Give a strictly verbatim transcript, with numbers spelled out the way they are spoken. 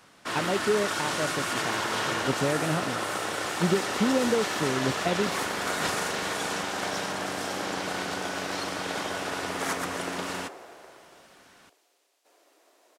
I might do it after fifty-five, which they're going to help me. You get two windows free with every...